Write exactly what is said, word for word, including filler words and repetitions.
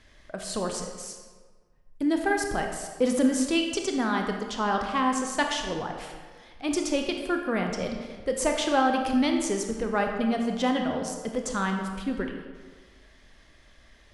of sources. In the first place, it is a mistake to deny that the child has a sexual life, and to take it for granted that sexuality commences with the ripening of the genitals at the time of puberty.